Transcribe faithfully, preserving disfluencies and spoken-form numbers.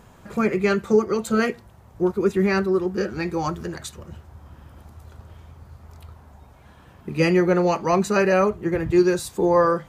Point again, pull it real tight, work it with your hand a little bit, and then go on to the next one. Again, you're going to want wrong side out. You're going to do this for